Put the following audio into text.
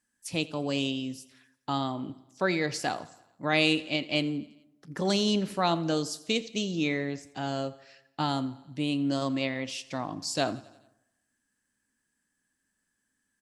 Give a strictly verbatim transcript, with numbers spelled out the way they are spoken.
takeaways um, for yourself, right? And, and glean from those fifty years of um, being the marriage strong. So